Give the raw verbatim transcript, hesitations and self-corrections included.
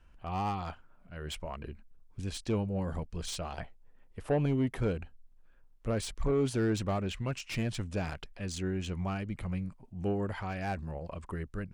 Ah, I responded, with a still more hopeless sigh. If only we could. But I suppose there is about as much chance of that as there is of my becoming Lord High Admiral of Great Britain.